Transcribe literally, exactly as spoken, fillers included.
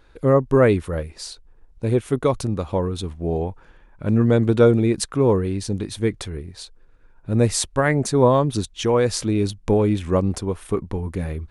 are a brave race. They had forgotten the horrors of war, and remembered only its glories and its victories, and they sprang to arms as joyously as boys run to a football game,